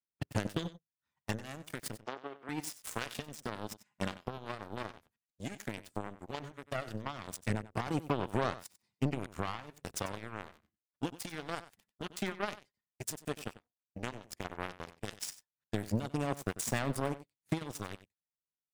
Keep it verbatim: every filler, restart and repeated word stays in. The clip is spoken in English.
potential, and then through some elbow grease, fresh installs, and a whole lot of love, you transformed one hundred thousand miles and a body full of rust into a drive that's all your own. Look to your left. Look to your right. It's official. No one's got a ride like this. There's nothing else that sounds like, feels like,